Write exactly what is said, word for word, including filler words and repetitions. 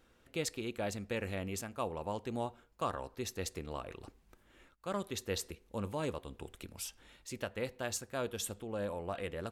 keski-ikäisen perheenisän kaulavaltimoa karoottistestin lailla. Karootistesti on vaivaton tutkimus. Sitä tehtäessä käytössä tulee olla edellä